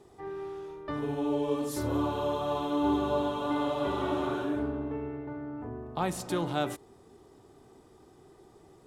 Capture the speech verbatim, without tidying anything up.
I still have